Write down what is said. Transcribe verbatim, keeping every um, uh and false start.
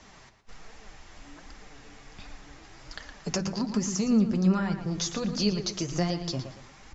этот глупый сын не понимает мечту девочки зайки